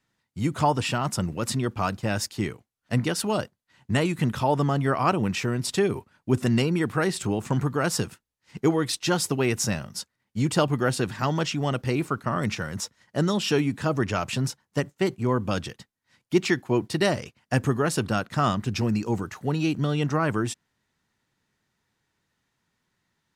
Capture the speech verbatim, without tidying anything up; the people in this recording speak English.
You call the shots on what's in your podcast queue. And guess what? Now you can call them on your auto insurance too with the Name Your Price tool from Progressive. It works just the way it sounds. You tell Progressive how much you want to pay for car insurance, and they'll show you coverage options that fit your budget. Get your quote today at Progressive dot com to join the over twenty-eight million drivers.